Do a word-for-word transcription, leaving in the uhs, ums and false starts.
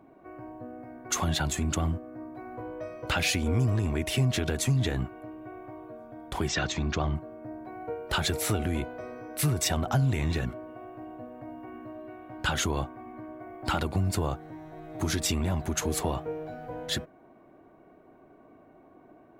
穿上军装，他是以命令为天职的军人；褪下军装，他是自律自强的安联人。他说，他的工作不是尽量不出错，是